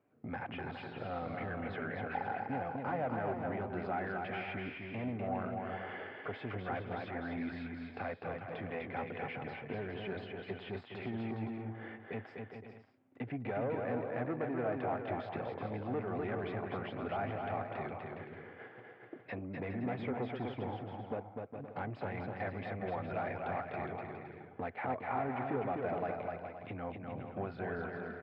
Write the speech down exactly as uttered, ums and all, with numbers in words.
matches um, here in Missouri. And I, you know, I have no real desire to shoot any more precision rifle series type of two-day competitions. There is just, it's just too, it's, it's, if you go, and everybody that I talk to still, I mean, literally every single person that I have talked to, and maybe my circle's too small, but, but I'm saying every single one that I have talked to, like, how, how did you feel about that? Like, like, you know, was there